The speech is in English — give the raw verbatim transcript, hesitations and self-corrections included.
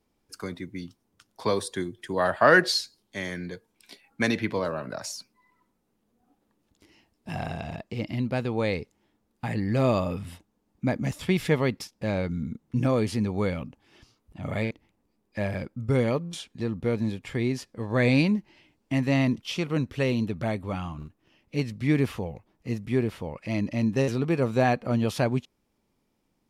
it's going to be close to, to our hearts and many people around us. Uh, and by the way, I love my, my three favorite um, noise in the world. All right. Uh, birds, little birds in the trees, rain, and then children play in the background. It's beautiful. It's beautiful. And and there's a little bit of that on your side, which